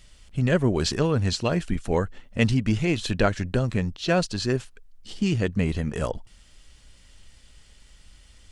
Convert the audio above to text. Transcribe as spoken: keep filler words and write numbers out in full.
He never was ill in his life before, and he behaves to Doctor Duncan just as if he had made him ill.